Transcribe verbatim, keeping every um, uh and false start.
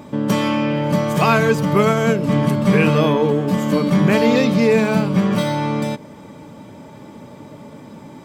Fires burned the pillow for many a year.